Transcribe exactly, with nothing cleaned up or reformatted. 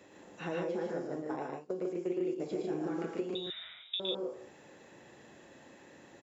higher chance of them buying. So basically, it's actually marketing. So